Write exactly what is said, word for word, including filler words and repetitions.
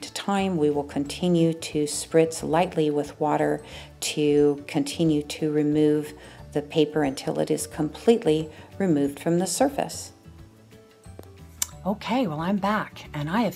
time, we will continue to spritz lightly with water to continue to remove the paper until it is completely removed from the surface. Okay, well, I'm back, and I have